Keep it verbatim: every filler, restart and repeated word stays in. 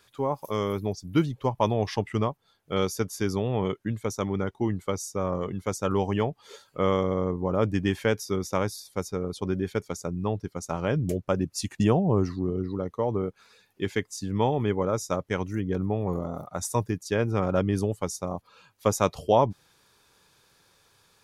victoires, euh, non, c'est deux victoires pardon, en championnat euh, cette saison, euh, une face à Monaco, une face à, une face à Lorient. Euh, voilà, des défaites, ça reste face à, sur des défaites face à Nantes et face à Rennes. Bon, pas des petits clients, euh, je, vous, je vous l'accorde. Euh, Effectivement, mais voilà, ça a perdu également à Saint-Étienne, à la maison face à, face à Troyes.